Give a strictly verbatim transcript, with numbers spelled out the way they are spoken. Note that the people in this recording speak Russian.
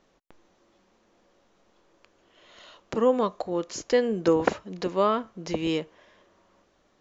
промокод standoff два две